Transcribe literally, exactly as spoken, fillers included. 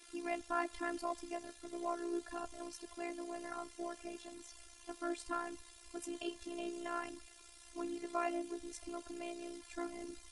He ran five times altogether for the Waterloo Cup and was declared the winner on four occasions. The first time was in eighteen eighty-nine, when he divided with his Kino companion, Trohan.